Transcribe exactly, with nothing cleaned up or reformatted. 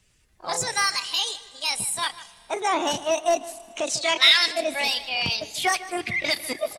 What's with all the hate? You guys suck. It's not hate, it, it's constructive criticism. Constructive criticism.